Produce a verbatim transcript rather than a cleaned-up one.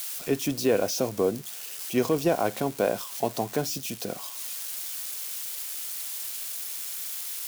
étudie à la Sorbonne, puis revient à Quimper en tant qu'instituteur.